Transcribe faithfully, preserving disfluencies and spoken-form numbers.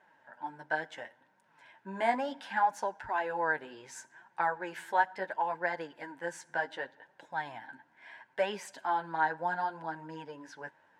on the budget. Many council priorities are reflected already in this budget plan based on my one-on-one meetings with